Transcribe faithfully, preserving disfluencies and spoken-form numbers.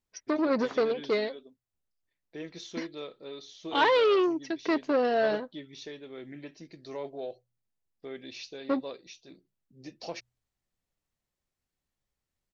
Su muydu Ben öyle seninki? üzülüyordum. Benimki suydu. e, su ejderhası Ay gibi bir çok kötü. şeydi. Balık gibi bir şeydi böyle. Milletinki Drago. Böyle işte ya Bu da işte di- taş